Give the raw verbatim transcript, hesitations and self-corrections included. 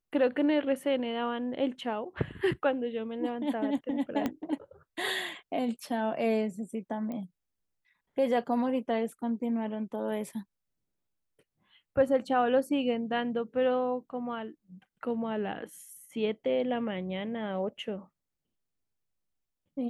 Creo que en R C N daban el Chao cuando yo me levantaba temprano. El Chao, ese sí también. Que ya como ahorita descontinuaron todo eso. Pues el Chavo lo siguen dando, pero como al, como a las siete de la mañana, ocho.